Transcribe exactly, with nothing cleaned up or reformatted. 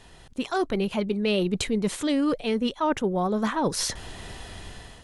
The opening had been made between the flue and the outer wall of the house.